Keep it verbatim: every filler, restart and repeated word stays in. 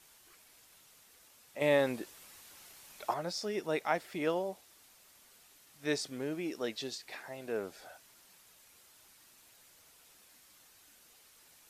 And honestly, like, I feel this movie, like, just kind of